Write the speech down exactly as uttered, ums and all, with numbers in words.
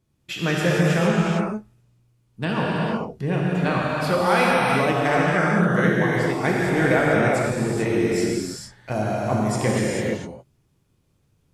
My second show? No. Yeah, no. So I, like Adam Cameron, very wisely, I cleared out the next couple of days uh, on my schedule.